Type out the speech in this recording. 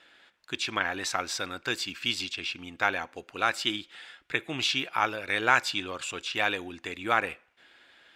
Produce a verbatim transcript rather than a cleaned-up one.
cât și mai ales al sănătății fizice și mentale a populației, precum și al relațiilor sociale ulterioare.